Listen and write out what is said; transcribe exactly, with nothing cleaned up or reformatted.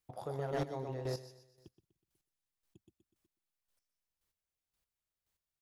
en première ligue anglaise.